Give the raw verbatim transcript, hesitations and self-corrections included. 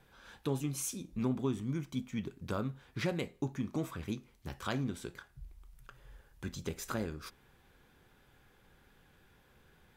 Dans une si nombreuse multitude d'hommes, jamais aucune confrérie n'a trahi nos secrets. Petit extrait... Euh,